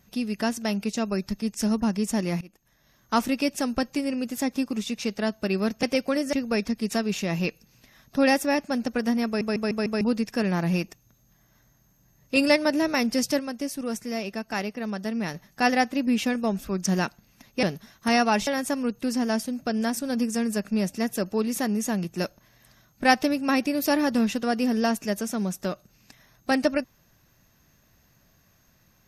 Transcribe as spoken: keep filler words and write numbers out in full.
की विकास बँकेच्या बैठकीत सहभागी झाले आहेत. आफ्रिकेत संपत्ती निर्मितीसाठी कृषी क्षेत्रात परिवर्तन एकोणीस जागतिक बैठकीचा विषय आहे. थोड्याच वेळात पंतप्रधान या संबोधित करणार आहेत. इंग्लंडमधल्या मँचेस्टरमध्ये सुरू असलेल्या एका कार्यक्रमादरम्यान काल रात्री भीषण बॉम्बस्फोट झाला. हा या वार्षिकाचा मृत्यू झाला असून पन्नासहून अधिक जण जखमी असल्याचं पोलिसांनी सांगितलं. प्राथमिक माहितीनुसार हा दहशतवादी हल्ला असल्याचं समजतं. पंतप्रधान